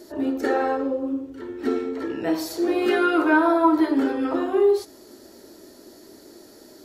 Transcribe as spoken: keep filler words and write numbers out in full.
me down, mess me around and then worse.